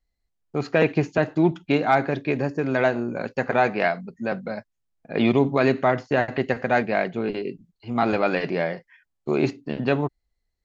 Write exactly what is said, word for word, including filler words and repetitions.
तो उसका एक हिस्सा टूट के आकर के इधर से लड़ा टकरा गया, मतलब अ, यूरोप वाले पार्ट से आके टकरा गया, जो ये हिमालय वाला एरिया है। तो इस जब वो